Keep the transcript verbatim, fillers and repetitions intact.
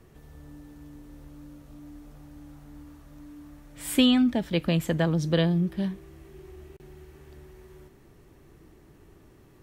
Sinta a frequência da luz branca.